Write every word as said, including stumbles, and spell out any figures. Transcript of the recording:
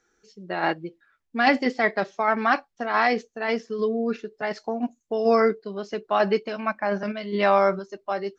cidade, mas de certa forma traz, traz luxo, traz conforto, você pode ter uma casa melhor, você pode